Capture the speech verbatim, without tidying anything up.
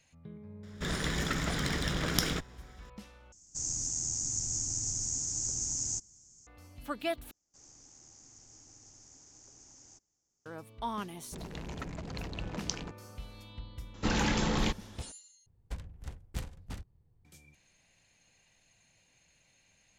Forget of honest.